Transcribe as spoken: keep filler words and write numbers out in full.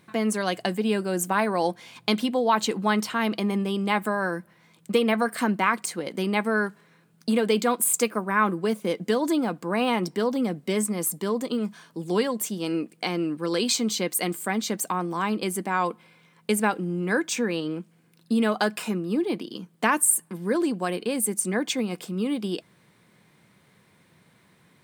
happens or like a video goes viral and people watch it one time and then they never, they never come back to it. They never, you know, they don't stick around with it. Building a brand, building a business, building loyalty and, and relationships and friendships online is about, is about nurturing, you know, a community. That's really what it is. It's nurturing a community.